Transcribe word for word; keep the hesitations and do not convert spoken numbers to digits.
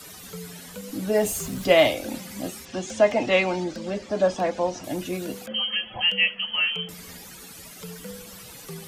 this day, this, the second day when he's with the disciples, and Jesus...